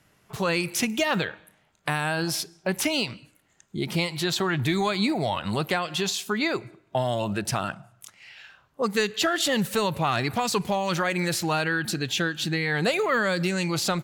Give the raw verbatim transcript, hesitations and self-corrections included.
play together as a team. You can't just sort of do what you want and look out just for you all the time. Look, the church in Philippi, the Apostle Paul is writing this letter to the church there, and they were uh, dealing with something